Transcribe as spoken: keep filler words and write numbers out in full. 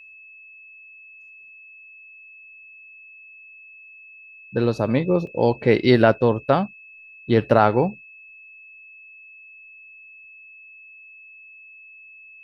De los amigos, ok. ¿Y la torta? ¿Y el trago?